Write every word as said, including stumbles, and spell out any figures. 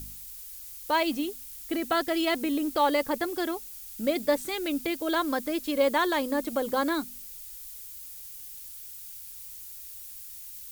भाई जी, कृपा करियै बिलिंग तौले खत्म करो! में दसें मिंटें कोला मते चिरै दा लाइना च बलगा ना आं।